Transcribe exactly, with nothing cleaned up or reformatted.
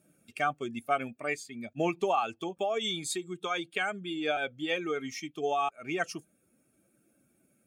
il campo e di fare un pressing molto alto. Poi in seguito ai cambi eh, Biello è riuscito a riacciuffare